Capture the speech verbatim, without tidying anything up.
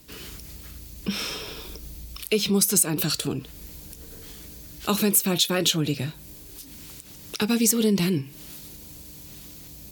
Ich muss das einfach tun. Auch wenn es falsch war, entschuldige. Aber wieso denn dann?